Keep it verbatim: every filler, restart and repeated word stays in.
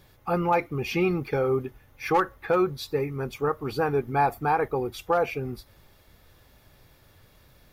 Unlike machine code, short code statements represented mathematical expressions